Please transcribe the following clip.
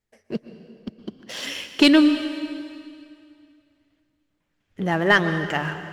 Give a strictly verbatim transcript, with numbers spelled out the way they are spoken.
Que no... La blanca.